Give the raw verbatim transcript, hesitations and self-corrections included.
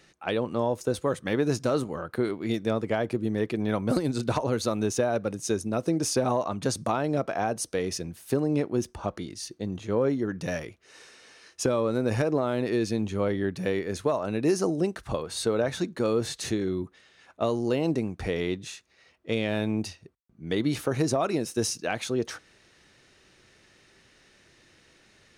I don't know if this works. Maybe this does work. You know, the guy could be making, you know, millions of dollars on this ad, but it says nothing to sell. I'm just buying up ad space and filling it with puppies. Enjoy your day. So, and then the headline is enjoy your day as well. And it is a link post. So it actually goes to a landing page, and maybe for his audience, this actually attracts